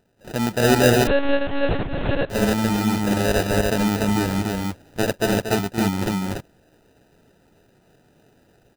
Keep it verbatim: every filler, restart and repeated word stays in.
se mitä yleensä